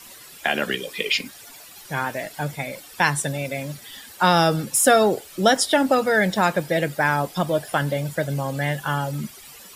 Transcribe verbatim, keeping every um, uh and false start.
at every location. Got it. Okay. Fascinating. Um, so let's jump over and talk a bit about public funding for the moment. Um,